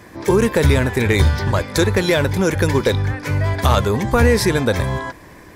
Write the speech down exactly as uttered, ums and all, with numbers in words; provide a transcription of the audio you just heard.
ഒരു കല്യാണത്തിനിടയിൽ മറ്റൊരു കല്യാണത്തിന് ഒരുക്കം കൂട്ടൽ, അതും പഴയ ശീലം തന്നെ.